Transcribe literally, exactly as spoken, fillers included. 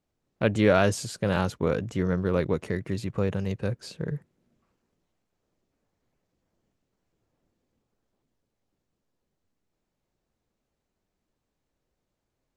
Uh, do you, I was just gonna ask, what do you remember, like what characters you played on Apex, or?